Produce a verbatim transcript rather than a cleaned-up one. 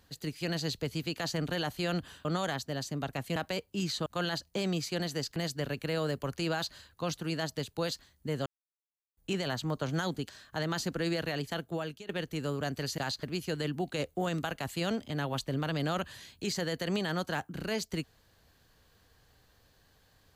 restricciones específicas en relación con horas de las embarcaciones y con las emisiones de esquenes de recreo deportivas construidas después de dos y de las motos náuticas. Además, se prohíbe realizar cualquier vertido durante el servicio del buque o embarcación en aguas del Mar Menor y se determinan otra restricción